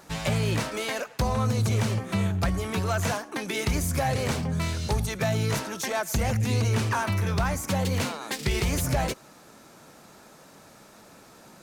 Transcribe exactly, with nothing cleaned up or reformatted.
Эй, мир полон идей, подними глаза, бери скорей. У тебя есть ключи от всех дверей. Открывай скорей, бери скорей.